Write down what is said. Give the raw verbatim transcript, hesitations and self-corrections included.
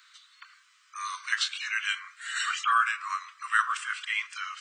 um, executed and started on November fifteenth of